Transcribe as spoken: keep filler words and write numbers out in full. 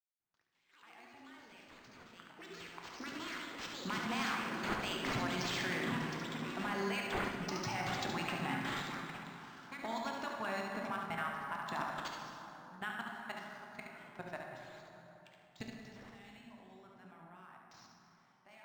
My mouth speaks what is true, and my lips detest wickedness. All of the words of my mouth are just, none of them are perverse. To the discerning, all of them are right.